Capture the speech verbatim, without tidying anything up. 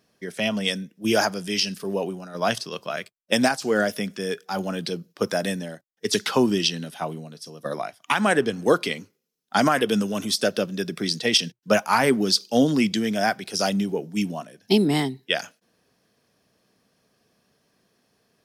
your family. And we have a vision for what we want our life to look like. And that's where I think that I wanted to put that in there. It's a co-vision of how we wanted to live our life. I might have been working. I might have been the one who stepped up and did the presentation, but I was only doing that because I knew what we wanted. Amen. Yeah.